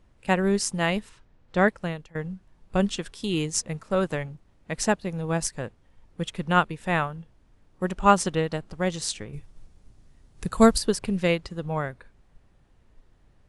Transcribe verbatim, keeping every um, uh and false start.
Caderousse knife, dark lantern, bunch of keys, and clothing, excepting the waistcoat, which could not be found, were deposited at the registry. The corpse was conveyed to the morgue.